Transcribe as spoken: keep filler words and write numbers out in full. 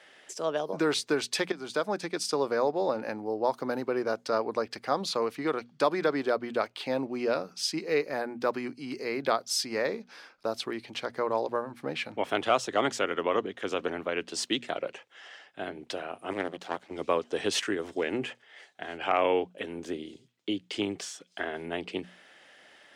still available? There's there's ticket there's definitely tickets still available, and, and we'll welcome anybody that uh, would like to come. So if you go to w w w dot canwea, C A N W E A dot C A, that's where you can check out all of our information. Well, fantastic. I'm excited about it because I've been invited to speak at it. And uh, I'm going to be talking about the history of wind and how in the eighteenth and nineteenth